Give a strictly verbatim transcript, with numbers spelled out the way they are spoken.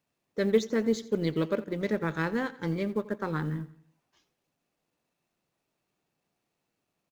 També està disponible per primera vegada en llengua catalana.